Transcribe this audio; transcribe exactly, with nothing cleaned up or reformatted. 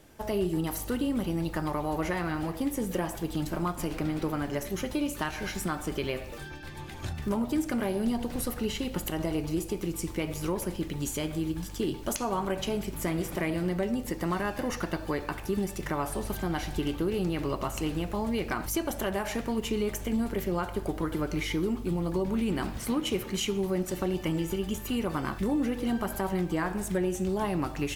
пятого июня в студии Марина Никанорова. Уважаемые мамутинцы, здравствуйте. Информация рекомендована для слушателей старше шестнадцати лет. В Мамутинском районе от укусов клещей пострадали двести тридцать пять взрослых и пятьдесят девять детей. По словам врача-инфекциониста районной больницы Тамары Атрошко, такой активности кровососов на нашей территории не было последние полвека. Все пострадавшие получили экстренную профилактику противоклещевым иммуноглобулином. Случаев клещевого энцефалита не зарегистрировано. Двум жителям поставлен диагноз болезнь Лайма, клещ